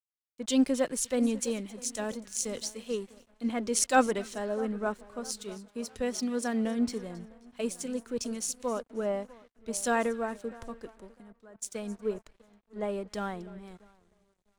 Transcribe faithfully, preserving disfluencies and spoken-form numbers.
The drinkers at the Spaniard's Inn had started to search the heath, and had discovered a fellow in rough costume, whose person was unknown to them, hastily quitting a spot where, beside a rifled pocketbook and a blood-stained whip, lay a dying man.